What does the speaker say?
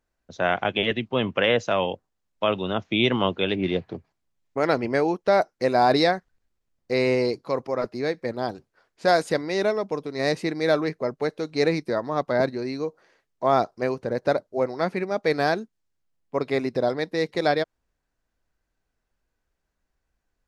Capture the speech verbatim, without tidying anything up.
O sea, ¿a qué tipo de empresa o, o alguna firma o qué elegirías tú? Bueno, a mí me gusta el área eh, corporativa y penal. O sea, si a mí me dieran la oportunidad de decir, mira Luis, ¿cuál puesto quieres y te vamos a pagar? Yo digo, "Ah, me gustaría estar o en una firma penal, porque literalmente es que el área